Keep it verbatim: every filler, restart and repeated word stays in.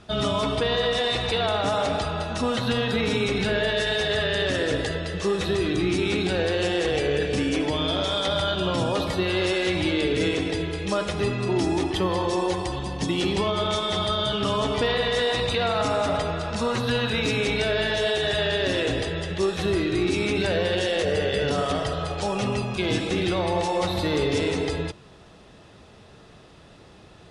पे क्या गुजरी है गुजरी है दीवानों से ये मत पूछो दीवानों पे क्या गुजरी है गुजरी है हाँ उनके दिलों से